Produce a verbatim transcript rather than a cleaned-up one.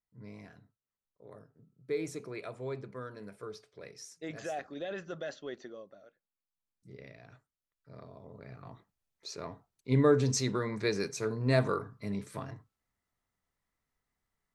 Man. Or basically avoid the burn in the first place. Exactly. The, that is the best way to go about it. Yeah. Oh, well. So emergency room visits are never any fun.